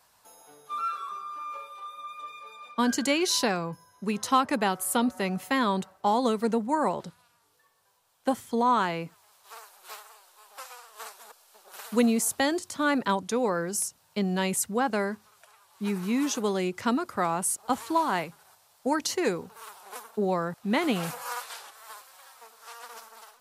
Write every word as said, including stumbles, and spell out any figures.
On today's show, we talk about something found all over the world: the fly. When you spend time outdoors, in nice weather, you usually come across a fly, or two, or many.